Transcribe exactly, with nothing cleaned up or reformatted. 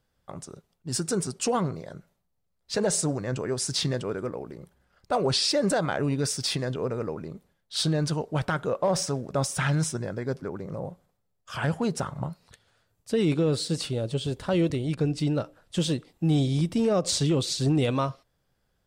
房子，你是正值壮年，现在十五年左右十七年左右的一个楼龄，但我现在买入一个十七年左右的一个楼龄，十年之后哇大哥二十五到三十年的一个楼龄了哦，还会涨吗？这一个事情啊，就是它有点一根筋了，就是你一定要持有十年吗？